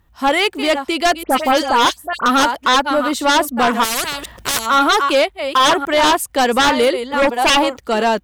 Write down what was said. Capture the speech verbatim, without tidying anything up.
हरेक व्यक्तिगत सफलता अहाँक आत्मविश्वास बढ़ाओत आ अहाँकेँ आर प्रयास करबा लेल प्रोत्साहित करत।